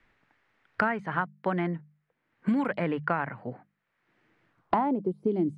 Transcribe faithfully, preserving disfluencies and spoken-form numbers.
Kaisa Happonen, Mur eli karhu. Äänitys Silen